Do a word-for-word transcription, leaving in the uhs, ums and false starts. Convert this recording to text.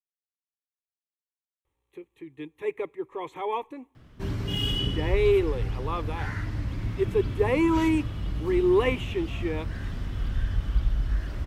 To, to take up your cross. How often? Daily. I love that. It's a daily relationship